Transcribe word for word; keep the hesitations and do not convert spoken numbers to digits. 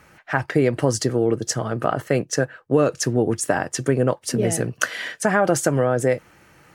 happy and positive all of the time, but I think to work towards that, to bring an optimism. Yeah. So how would I summarise it?